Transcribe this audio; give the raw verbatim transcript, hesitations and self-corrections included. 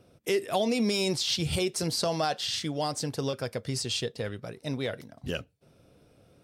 It only means she hates him so much she wants him to look like a piece of shit to everybody, and we already know. Yeah.